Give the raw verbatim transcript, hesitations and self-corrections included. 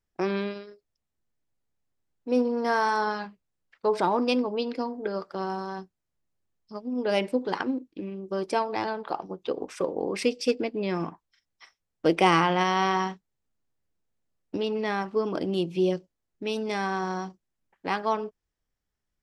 Ừm, mình uh, cuộc sống hôn nhân của mình không được ờ, không được hạnh phúc lắm. Ừm, vợ chồng đang có một chút số xích xích mét nhỏ, với cả là mình à, vừa mới nghỉ việc. Mình à, đang còn